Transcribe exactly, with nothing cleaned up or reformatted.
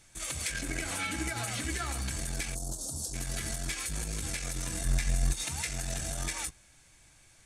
Here we go, here we go, here we go.